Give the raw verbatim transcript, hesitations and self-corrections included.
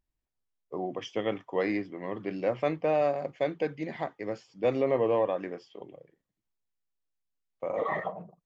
وبشتغل كويس بما يرضي الله. فانت فانت اديني حقي بس، ده اللي انا بدور عليه بس والله. ف...